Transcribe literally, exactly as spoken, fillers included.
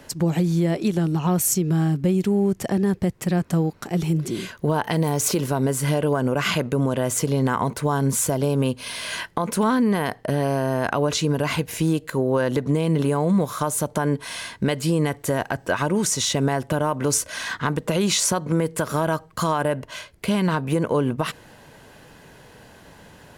أسبوعية إلى العاصمة بيروت. أنا بترا طوق الهندي وأنا سيلفا مزهر، ونرحب بمراسلنا أنطوان سلامي. أنطوان، أول شيء بنرحب فيك ولبنان اليوم، وخاصة مدينة عروس الشمال طرابلس عم بتعيش صدمة غرق قارب كان عم ينقل بحر